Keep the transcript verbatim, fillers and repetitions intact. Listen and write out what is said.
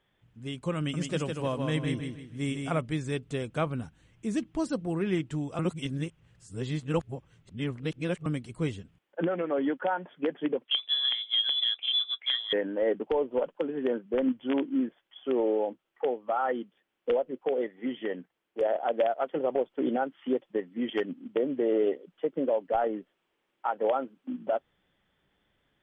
the economy instead of uh, maybe the R B Z uh, governor. Is it possible really to look in the, the economic equation? No, no, no. You can't get rid of uh, because what politicians then do is to provide what we call a vision. They are, they are actually supposed to enunciate the vision. Then the technical guys are the ones that